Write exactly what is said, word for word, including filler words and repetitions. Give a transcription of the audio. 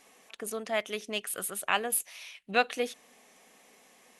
gesundheitlich nix. Es ist alles wirklich